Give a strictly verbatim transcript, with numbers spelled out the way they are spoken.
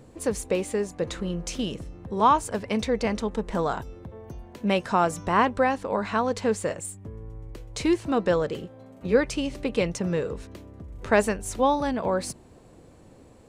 of spaces between teeth, loss of interdental papilla. May cause bad breath or halitosis. Tooth mobility. Your teeth begin to move. Present swollen or